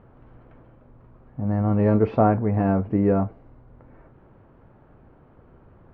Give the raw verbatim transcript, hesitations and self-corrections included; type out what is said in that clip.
And then on the underside we have the uh,